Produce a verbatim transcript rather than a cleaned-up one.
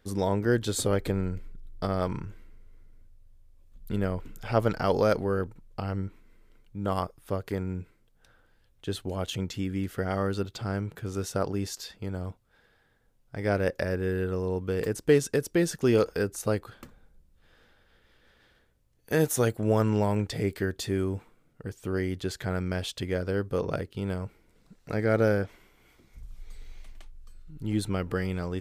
longer just so I can, um, you know, have an outlet where I'm not fucking just watching T V for hours at a time, because this at least, you know, I gotta edit it a little bit. It's base. It's basically a, it's like it's like one long take or two or three just kind of meshed together. But like, you know, I gotta use my brain at